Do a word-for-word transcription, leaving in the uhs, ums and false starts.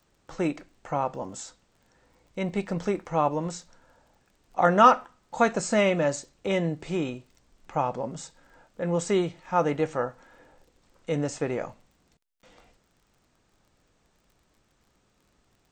Complete problems. N P-complete problems are not quite the same as N P problems, and we'll see how they differ in this video.